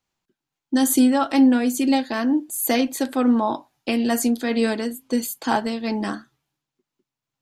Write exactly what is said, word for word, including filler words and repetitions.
Nacido en Noisy-le-Grand, Seid se formó en las inferiores de Stade Rennais.